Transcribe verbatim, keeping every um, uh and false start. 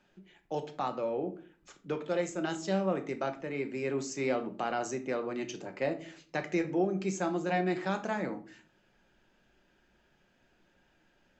odpadov, do ktorej sa nasťahovali tie baktérie, vírusy alebo parazity alebo niečo také, tak tie buňky samozrejme chátrajú.